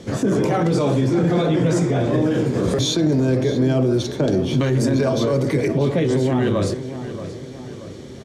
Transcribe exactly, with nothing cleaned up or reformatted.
The camera's on you, so come on, you press again. He's singing there, get me out of this cage. But he's outside the cage. Well, the cage will realise it.